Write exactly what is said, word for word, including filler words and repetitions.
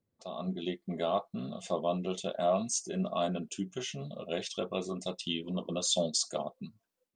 angelegten Garten verwandelte Ernst in einen typischen, recht repräsentativen Renaissance-Garten.